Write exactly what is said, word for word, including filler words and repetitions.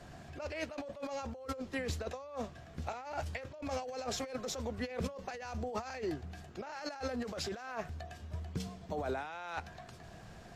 Nakita mo to mga volunteers na to. Ah, eto mga walang sweldo sa gobyerno, taya buhay. Naalala nyo ba sila? O wala?